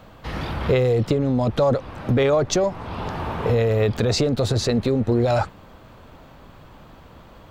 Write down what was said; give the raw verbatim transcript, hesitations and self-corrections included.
Eh, tiene un motor V ocho, eh, trescientas sesenta y una pulgadas